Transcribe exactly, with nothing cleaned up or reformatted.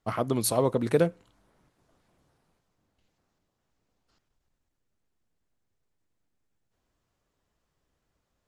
مع حد من صحابك قبل كده؟